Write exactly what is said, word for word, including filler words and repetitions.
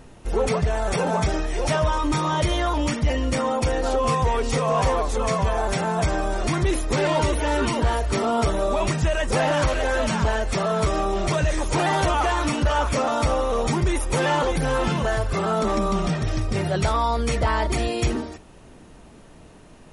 The lonely daddy.